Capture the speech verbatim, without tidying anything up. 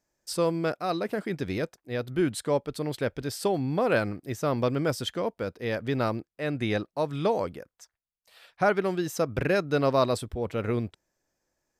Som alla kanske inte vet är att budskapet som de släpper till sommaren i samband med mästerskapet är vid namn en del av laget. Här vill de visa bredden av alla supportrar runt